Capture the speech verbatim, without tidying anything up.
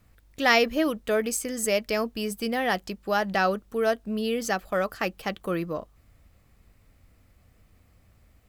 ক্লাইভে উত্তৰ দিছিল যে তেওঁ পিছদিনা ৰাতিপুৱা দাউদপুৰত মীৰ জাফৰক সাক্ষাৎ কৰিব।